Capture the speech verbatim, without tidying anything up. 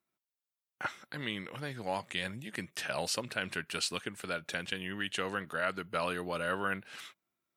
I mean, when they walk in, you can tell sometimes they're just looking for that attention. You reach over and grab their belly or whatever, and